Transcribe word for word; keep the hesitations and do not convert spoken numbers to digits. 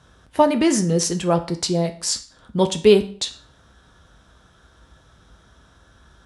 Funny business, interrupted T X. Not a bit.